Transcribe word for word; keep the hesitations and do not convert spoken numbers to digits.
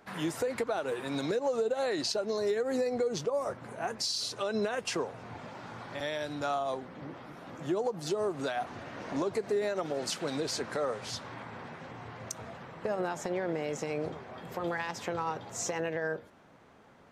You think about it, in the middle of the day, suddenly everything goes dark. That's unnatural. And uh, you'll observe that. Look at the animals when this occurs. Bill Nelson, you're amazing. Former astronaut, senator.